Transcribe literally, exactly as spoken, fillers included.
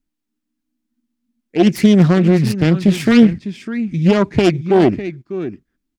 eighteen hundreds dentistry? Yeah, okay, good. Okay, good.